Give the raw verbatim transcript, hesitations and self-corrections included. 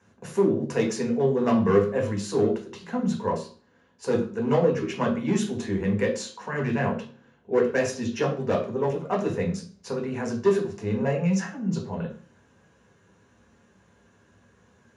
A fool takes in all the lumber of every sort that he comes across, so that the knowledge which might be useful to him gets crowded out, or at best is jumbled up with a lot of other things, so that he has a difficulty in laying his hands upon it.